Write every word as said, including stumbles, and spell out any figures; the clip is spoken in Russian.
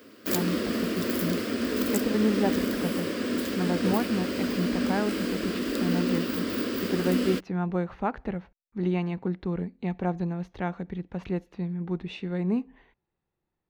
Этого нельзя предсказать, но, возможно, это не такая уж утопическая надежда. И под воздействием обоих факторов, влияния культуры и оправданного страха перед последствиями будущей войны,